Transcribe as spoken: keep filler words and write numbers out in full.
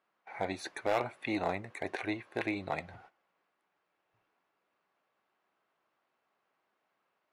Havis kvar filojn kaj tri filinojn.